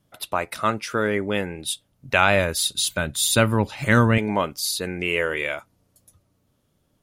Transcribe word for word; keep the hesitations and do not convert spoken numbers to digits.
Swept by contrary winds, Dias spent several harrowing months in the area.